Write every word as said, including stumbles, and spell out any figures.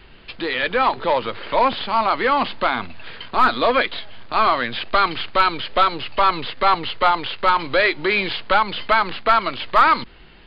Dear, don't cause a fuss. I'll have your spam. I love it. I'm having spam, spam, spam, spam, spam, spam, spam, baked beans, spam, spam, spam, and spam.